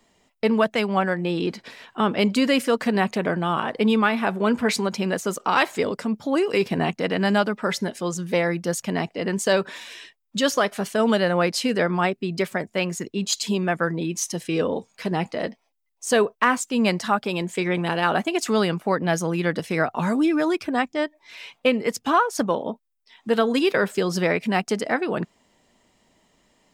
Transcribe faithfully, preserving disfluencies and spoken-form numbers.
in what they want or need? Um, and do they feel connected or not? And you might have one person on the team that says, I feel completely connected, and another person that feels very disconnected. And so just like fulfillment in a way too, there might be different things that each team member needs to feel connected. So asking and talking and figuring that out, I think it's really important as a leader to figure out, are we really connected? And it's possible that a leader feels very connected to everyone.